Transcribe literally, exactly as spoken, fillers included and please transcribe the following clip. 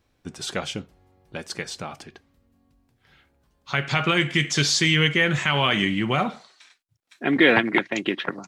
the discussion. Let's get started. Hi, Pablo. Good to see you again. How are you? You well? I'm good. I'm good. Thank you, Trevor.